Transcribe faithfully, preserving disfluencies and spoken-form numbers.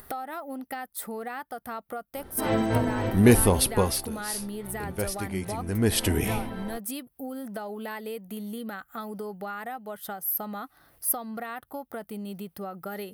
तर उनका छोरा तथा प्रत्यक्ष Kumar Mirza investigating the mystery. Najib उल दौलाले दिल्लीमा आउँदो बाह्र वर्षसम्म सम्राटको प्रतिनिधित्व गरे।